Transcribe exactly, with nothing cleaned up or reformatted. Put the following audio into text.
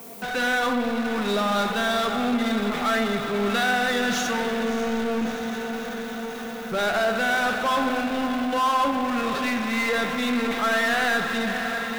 أتاهم العذاب من حيث لا يشعرون فأذاقهم الله الخزي في الحياة